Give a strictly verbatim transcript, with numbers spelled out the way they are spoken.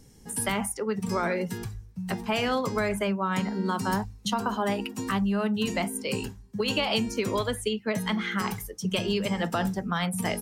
obsessed with growth, a pale rosé wine lover, chocoholic, and your new bestie. We get into all the secrets and hacks to get you in an abundant mindset